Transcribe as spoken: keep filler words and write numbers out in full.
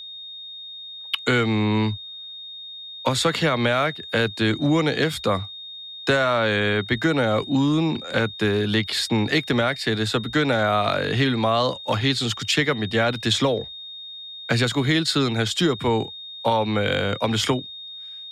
Øhm, og så kan jeg mærke, at øh, ugerne efter, der øh, begynder jeg, uden at øh, lægge sådan ægte mærke til det, så begynder jeg øh, helt meget at hele tiden skulle tjekke, om mit hjerte det slår. Altså, jeg skulle hele tiden have styr på, om, øh, om det slog.